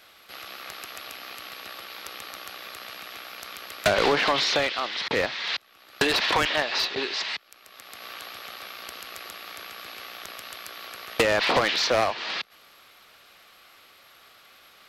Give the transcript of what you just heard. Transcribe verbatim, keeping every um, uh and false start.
Uh, which one's Saint Anne's Pier? Is this point S? Is it... Yeah, point south.